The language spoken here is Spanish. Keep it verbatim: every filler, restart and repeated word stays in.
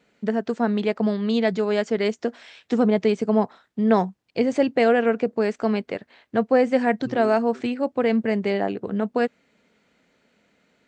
das a tu familia como, mira, yo voy a hacer esto, tu familia te dice como, no, ese es el peor error que puedes cometer. No puedes dejar tu trabajo fijo por emprender algo, no puedes